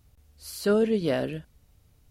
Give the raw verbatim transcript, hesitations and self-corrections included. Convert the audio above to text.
sörjer